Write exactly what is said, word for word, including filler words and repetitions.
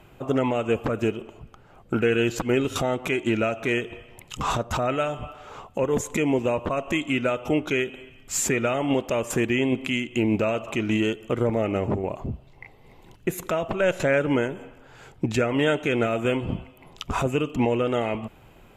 नमाज फजर डेरे इस्माइल खां के इलाके हथाला और उसके मुज़ाफ़ाती इलाक़ों के सैलाब मुतासिरीन की इमदाद के लिए रवाना हुआ। इस काफ़िला खैर में जामिया के नाज़िम हज़रत मौलाना